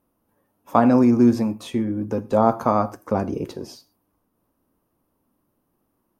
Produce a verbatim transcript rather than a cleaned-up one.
finally losing to the Dhaka Gladiators.